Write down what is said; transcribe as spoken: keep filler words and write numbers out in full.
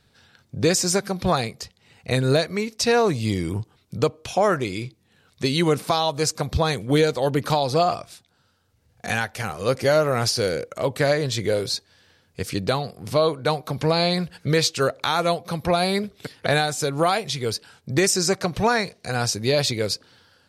This is a complaint. And let me tell you the party that you would file this complaint with or because of. And I kind of look at her and I said, okay. And she goes, if you don't vote, don't complain. Mister I don't complain. And I said, right. And she goes, this is a complaint. And I said, yeah. She goes,